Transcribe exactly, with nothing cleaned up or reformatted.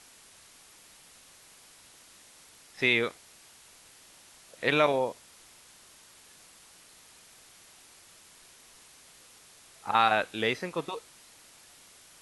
Sì, e lavo... Ah, le dicen cotu...